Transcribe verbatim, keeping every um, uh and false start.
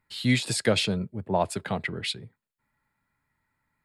Huge discussion with lots of controversy.